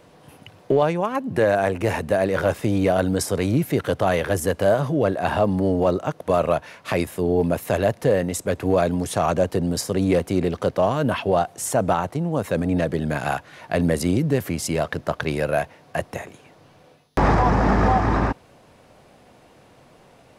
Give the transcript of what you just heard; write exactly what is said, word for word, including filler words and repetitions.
ويعد الجهد الإغاثي المصري في قطاع غزة هو الأهم والأكبر، حيث مثلت نسبة المساعدات المصرية للقطاع نحو سبعة وثمانين بالمئة. المزيد في سياق التقرير التالي.